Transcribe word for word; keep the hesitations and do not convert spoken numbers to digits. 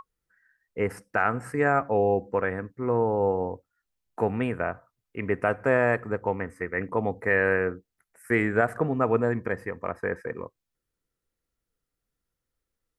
estancia o, por ejemplo, comida, invitarte de comer, si ven como que, si das como una buena impresión, por así decirlo.